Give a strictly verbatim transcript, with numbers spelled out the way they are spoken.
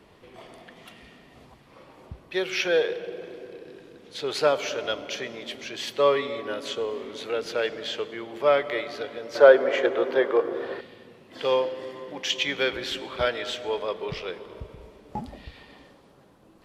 Pierwsze, co zawsze nam czynić przystoi, na co zwracajmy sobie uwagę i zachęcajmy się do tego, to uczciwe wysłuchanie Słowa Bożego.